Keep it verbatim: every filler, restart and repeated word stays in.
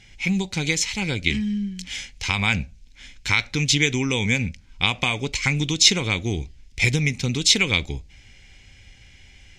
행복하게 살아가길. 음. 다만 가끔 집에 놀러 오면 아빠하고 당구도 치러 가고 배드민턴도 치러 가고